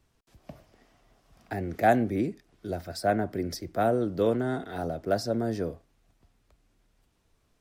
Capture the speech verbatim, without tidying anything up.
En canvi, la façana principal dóna a la plaça Major.